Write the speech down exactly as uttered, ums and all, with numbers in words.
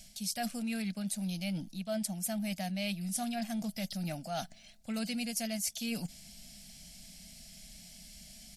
기시다 후미오 일본 총리는 이번 정상회담에 윤석열 한국 대통령과 볼로디미르 젤렌스키